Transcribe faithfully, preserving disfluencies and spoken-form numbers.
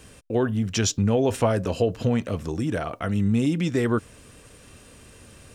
or you've just nullified the whole point of the lead out. I mean, maybe they were